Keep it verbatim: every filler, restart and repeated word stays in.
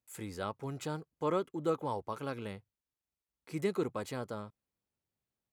फ्रिजा पोंदच्यान परत उदक व्हांवपाक लागलें. कितें करपाचें आतां?